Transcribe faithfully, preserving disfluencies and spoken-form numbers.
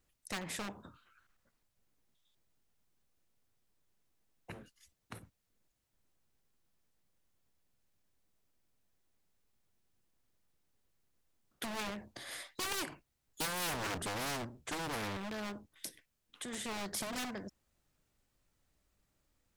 感受。对，因为因为我觉得中国人的就是情感本